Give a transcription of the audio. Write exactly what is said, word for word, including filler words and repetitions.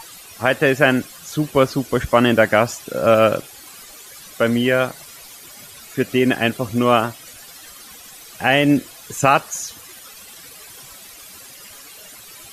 Heute ist ein super, super spannender Gast äh, bei mir, für den einfach nur ein Satz